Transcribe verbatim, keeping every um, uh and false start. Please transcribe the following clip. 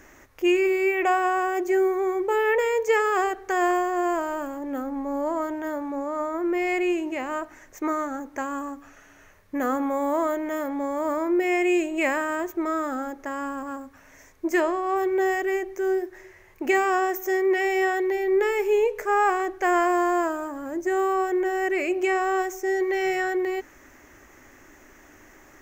कीड़ा जूं बन जाता, नमो नमो मेरी ग्यास माता, नमो नमो मेरी ग्यास माता। जो नर तू ग्यास नयन नहीं खाता, जो नर ग्यास नयन